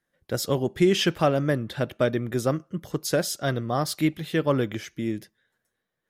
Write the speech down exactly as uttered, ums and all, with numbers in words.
Das Europäische Parlament hat bei dem gesamten Prozess eine maßgebliche Rolle gespielt.